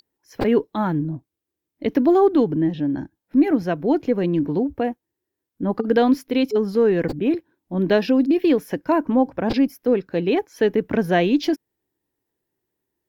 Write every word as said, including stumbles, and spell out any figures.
свою Анну. Это была удобная жена, в меру заботливая, не глупая. Но когда он встретил Зою Эрбель, он даже удивился, как мог прожить столько лет с этой прозаической.